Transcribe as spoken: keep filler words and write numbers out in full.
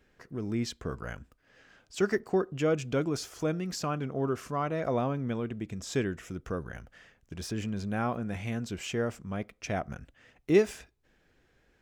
release program. Circuit Court Judge Douglas Fleming signed an order Friday allowing Miller to be considered for the program. The decision is now in the hands of Sheriff Mike Chapman. If